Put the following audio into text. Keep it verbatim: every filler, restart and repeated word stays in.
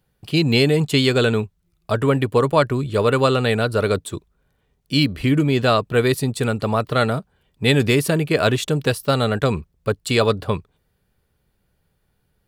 కి నేనేం చెయ్యగలను అటువంటి పొరపాటు ఎవరివల్లనైనా జరగచ్చు ఈ భీడుమీద ప్రవేశించినంత మాత్రాన నేను దేశానికి అరిష్టం తెస్తాననటం పచ్చి అబద్ధం.